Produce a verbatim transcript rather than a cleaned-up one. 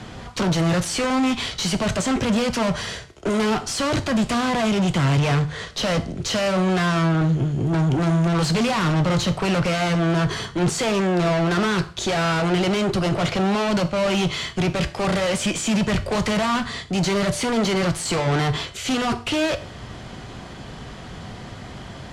generazioni ci si porta sempre dietro una sorta di tara ereditaria, cioè c'è una, non, non lo sveliamo, però c'è quello che è un, un segno, una macchia, un elemento che in qualche modo poi ripercorre, si, si ripercuoterà di generazione in generazione, fino a che